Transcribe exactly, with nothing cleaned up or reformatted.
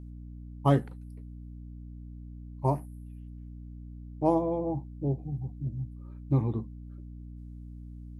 はい。あ、ああ、おほほほほなるほど。